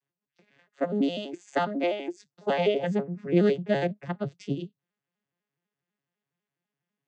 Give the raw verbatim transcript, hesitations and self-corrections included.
For me, some days play is a really good cup of tea.